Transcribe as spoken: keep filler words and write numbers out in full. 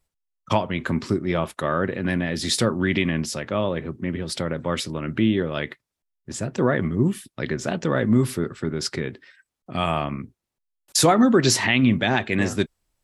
caught me completely off guard. And then as you start reading and it's like, oh, like maybe he'll start at Barcelona B, you're like, is that the right move? Like, is that the right move for, for this kid? Um, so I remember just hanging back, and yeah. as the